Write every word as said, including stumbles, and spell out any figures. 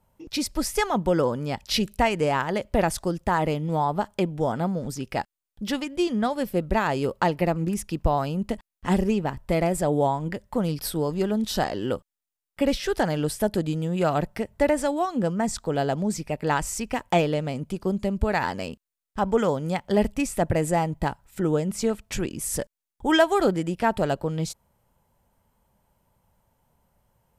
Ci spostiamo a Bologna, città ideale per ascoltare nuova e buona musica. Giovedì nove febbraio al Gran Bisky Point arriva Teresa Wong con il suo violoncello. Cresciuta nello stato di New York, Teresa Wong mescola la musica classica a elementi contemporanei. A Bologna l'artista presenta Fluency of Trees, un lavoro dedicato alla connessione